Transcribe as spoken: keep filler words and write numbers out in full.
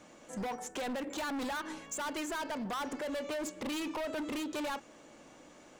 Box के अंदर क्या मिला, साथ ही साथ अब बात कर लेते हैं उस ट्री को। तो ट्री के लिए आप